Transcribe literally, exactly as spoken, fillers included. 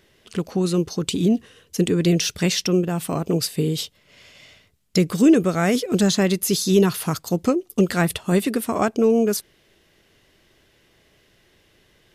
Glucose und Protein sind über den Sprechstundenbedarf verordnungsfähig. Der grüne Bereich unterscheidet sich je nach Fachgruppe und greift häufige Verordnungen des